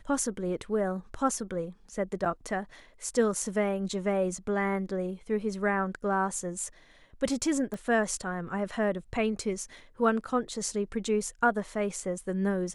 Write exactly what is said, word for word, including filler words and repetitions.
Possibly it will, possibly, said the doctor, still surveying Gervase blandly through his round glasses. But it isn't the first time I have heard of painters who unconsciously produce other faces than those